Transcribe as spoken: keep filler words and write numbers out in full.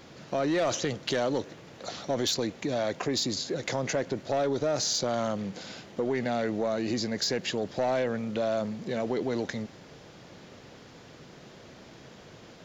Oh yeah, I think uh, look, obviously uh, Chris is a contracted player with us, um, but we know uh, he's an exceptional player, and um, you know we're, we're looking